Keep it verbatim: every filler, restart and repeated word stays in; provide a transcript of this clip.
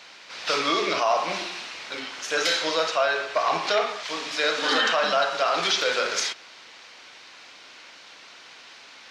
Vermögen haben, ein sehr, sehr großer Teil Beamter und ein sehr großer Teil leitender Angestellter ist.